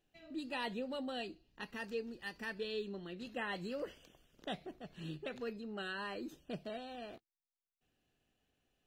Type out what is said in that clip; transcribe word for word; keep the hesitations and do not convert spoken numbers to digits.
Obrigado, mamãe. Acabei, acabei, mamãe. Obrigado, viu? É bom demais.